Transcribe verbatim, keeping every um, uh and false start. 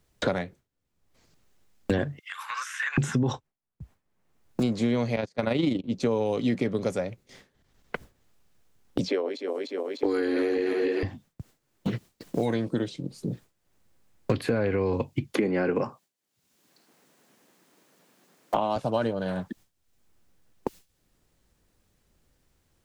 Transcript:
しかない。ね、よんせんつぼにじゅうよんへやしかない一応有形文化財。一応一応一応一応。えー、オールインクルーシブですね。落合色一景にあるわ。ああ、多分あるよね。